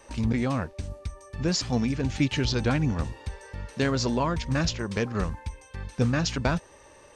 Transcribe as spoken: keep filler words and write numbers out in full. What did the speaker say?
in the yard. This home even features a dining room. There is a large master bedroom. The master bath